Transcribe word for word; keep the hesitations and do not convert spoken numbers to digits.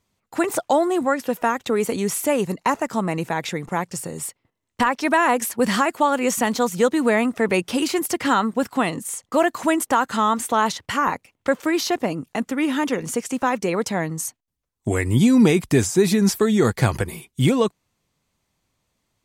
Quince only works with factories that use safe and ethical manufacturing practices. Pack your bags with high-quality essentials you'll be wearing for vacations to come with Quince. Go to quince.com slash pack for free shipping and three sixty-five day returns. When you make decisions for your company, you look